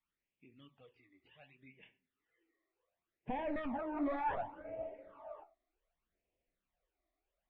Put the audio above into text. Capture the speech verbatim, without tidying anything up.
He's not touching it. Hallelujah. Hallelujah.